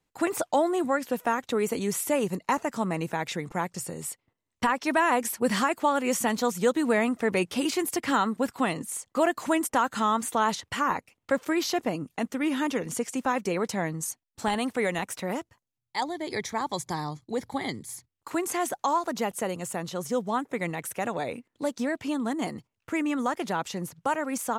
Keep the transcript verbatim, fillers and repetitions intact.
Quince only works with factories that use safe and ethical manufacturing practices. Pack your bags with high-quality essentials you'll be wearing for vacations to come with Quince. Go to quince.com slash pack for free shipping and three sixty-five day returns. Planning for your next trip? Elevate your travel style with Quince. Quince has all the jet-setting essentials you'll want for your next getaway, like European linen, premium luggage options, buttery soft